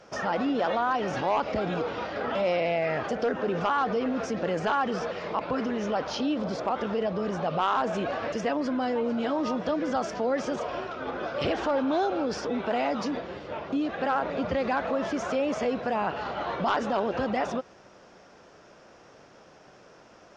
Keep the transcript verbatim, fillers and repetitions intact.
Faria, Lions, Rotary, é, setor privado, aí muitos empresários, apoio do Legislativo, dos quatro vereadores da base. Fizemos uma reunião, juntamos as forças, reformamos um prédio e para entregar com eficiência aí para a base da Rotan décima.